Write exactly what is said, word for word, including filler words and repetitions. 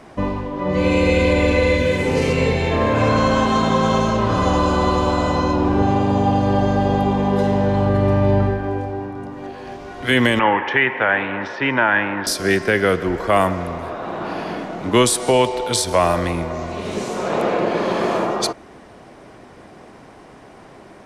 В ім'я Отця і Сина і Святого Духа. Господь з вами.